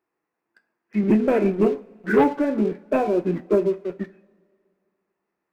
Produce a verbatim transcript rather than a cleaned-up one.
Sin embargo, Roca no estaba del todo satisfecho.